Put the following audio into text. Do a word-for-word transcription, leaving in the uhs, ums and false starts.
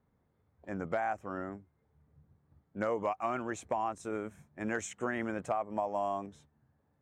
in the bathroom, no, unresponsive, and they're screaming at the top of my lungs.